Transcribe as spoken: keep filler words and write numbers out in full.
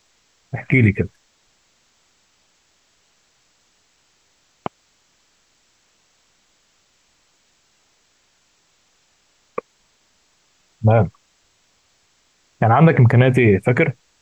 احكي لي كده. تمام. كان عندك امكانيات ايه فاكر؟